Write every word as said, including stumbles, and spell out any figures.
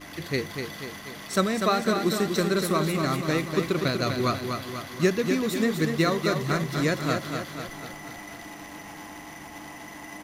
थे। समय पाकर उसे चंद्रस्वामी नाम का एक पुत्र पैदा हुआ। यद्यपि उसने विद्याओं का ध्यान किया था,